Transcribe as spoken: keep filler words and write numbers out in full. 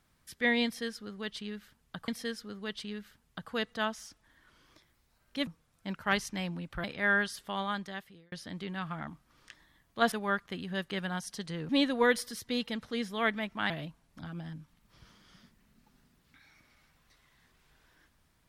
experiences with which you've acquaintances with which you've equipped us. Give in Christ's name we pray. Errors fall on deaf ears and do no harm. Bless the work that you have given us to do. Give me the words to speak, and please, Lord, make my way. Amen.